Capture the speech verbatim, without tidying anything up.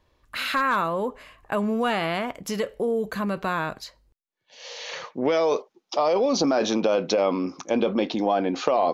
How and where did it all come about? Well, I always imagined I'd um, end up making wine in France.